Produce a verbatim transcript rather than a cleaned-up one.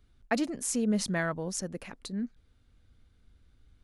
"I didn't see Miss Marrable," said the captain.